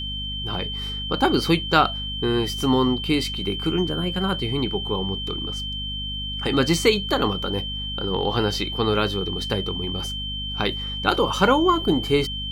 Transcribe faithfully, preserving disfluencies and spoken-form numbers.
はい。まあ、多分そういった、うん、質問形式で来るんじゃないかなというふうに僕は思っております。はい。まあ、実際行ったらまたね、あの、お話、このラジオでもしたいと思います。はい。であとは、ハローワークに提出